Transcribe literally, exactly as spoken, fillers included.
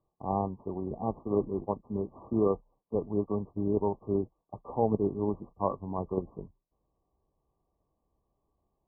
and so we absolutely want to make sure that we're going to be able to accommodate those as part of a migration.